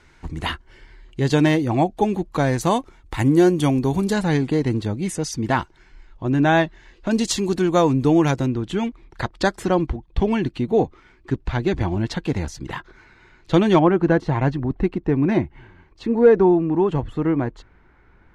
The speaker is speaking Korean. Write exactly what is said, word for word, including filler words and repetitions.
봅니다. 예전에 영어권 국가에서 반년 정도 혼자 살게 된 적이 있었습니다. 어느 날 현지 친구들과 운동을 하던 도중 갑작스러운 복통을 느끼고 급하게 병원을 찾게 되었습니다. 저는 영어를 그다지 잘하지 못했기 때문에 친구의 도움으로 접수를 마치